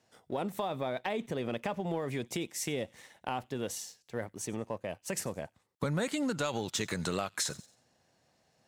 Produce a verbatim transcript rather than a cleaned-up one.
one five zero eight one one. A couple more of your texts here after this to wrap up the seven o'clock hour, six o'clock hour. When making the double chicken deluxe,